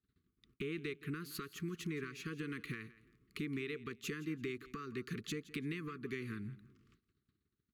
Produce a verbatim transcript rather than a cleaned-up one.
ਇਹ ਦੇਖਣਾ ਸੱਚਮੁੱਚ ਨਿਰਾਸ਼ਾਜਨਕ ਹੈ ਕਿ ਮੇਰੇ ਬੱਚਿਆਂ ਦੀ ਦੇਖਭਾਲ ਦੇ ਖਰਚੇ ਕਿੰਨੇ ਵੱਧ ਗਏ ਹਨ।